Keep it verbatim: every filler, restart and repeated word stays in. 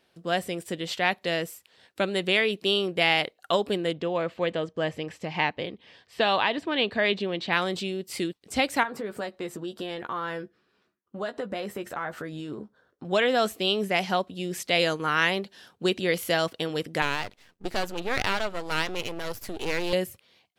blessings to distract us from the very thing that opened the door for those blessings to happen. So I just want to encourage you and challenge you to take time to reflect this weekend on what the basics are for you. What are those things that help you stay aligned with yourself and with God? Because when you're out of alignment in those two areas,